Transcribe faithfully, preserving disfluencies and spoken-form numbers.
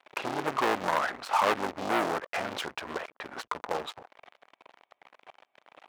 Canada Gold Mines hardly knew what answer to make to this proposal.